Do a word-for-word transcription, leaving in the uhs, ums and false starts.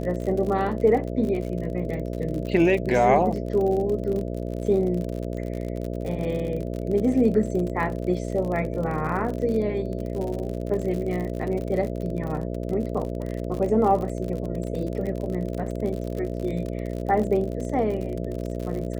Tá sendo uma terapia, assim, na verdade, pra mim. Que legal! Desligo de tudo, sim. É, me desligo, assim, sabe? Deixo o celular de lado e aí vou fazer minha, a minha terapia lá. Muito bom. Uma coisa nova, assim, que eu comecei, que eu recomendo bastante, porque faz bem pro cérebro, você pode descansar